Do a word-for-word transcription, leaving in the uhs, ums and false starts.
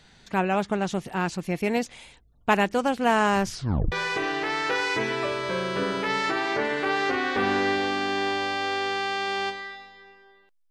Que hablabas con las aso- asociaciones para todas las...